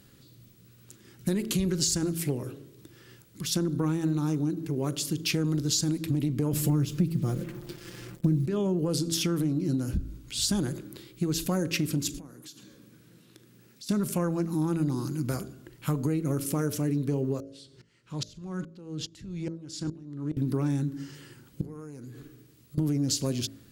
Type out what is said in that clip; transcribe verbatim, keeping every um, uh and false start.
Then it came to the Senate floor. Senator Bryan and I went to watch the chairman of the Senate committee, Bill Farr, speak about it. When Bill wasn't serving in the Senate, he was fire chief in Sparks. Senator Farr went on and on about how great our firefighting bill was, how smart those two young Assemblymen, Reed and Bryan, were in moving this legislation.